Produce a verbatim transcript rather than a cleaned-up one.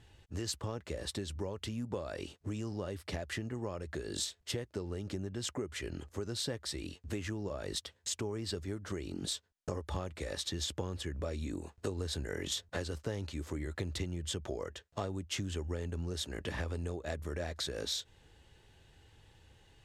This podcast is brought to you by Real Life Captioned Eroticas. Check the link in the description for the sexy, visualized stories of your dreams. Our podcast is sponsored by you, the listeners. As a thank you for your continued support, I would choose a random listener to have a no advert access.